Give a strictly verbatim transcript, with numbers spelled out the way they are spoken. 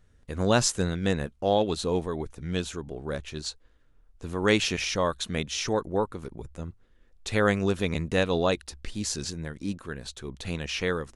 In less than a minute all was over with the miserable wretches. The voracious sharks made short work of it with them, tearing living and dead alike to pieces in their eagerness to obtain a share of